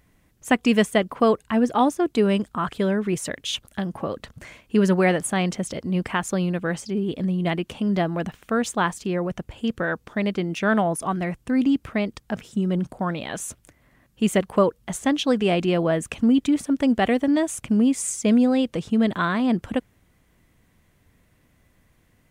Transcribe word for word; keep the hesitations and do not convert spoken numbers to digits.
Sachdeva said, quote, "I was also doing ocular research," unquote. He was aware that scientists at Newcastle University in the United Kingdom were the first last year with a paper printed in journals on their three D print of human corneas. He said, quote, "Essentially the idea was, can we do something better than this? Can we simulate the human eye and put a